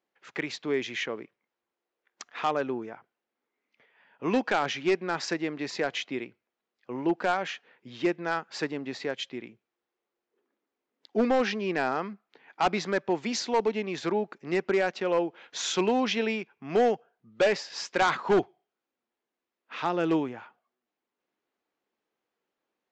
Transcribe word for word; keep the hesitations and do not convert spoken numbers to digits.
v Kristu Ježišovi. Halelúja. Lukáš jeden sedemdesiatštyri. Lukáš jeden sedemdesiatštyri. Umožní nám, aby sme po vyslobodení z rúk nepriateľov slúžili mu bez strachu. Halelúja.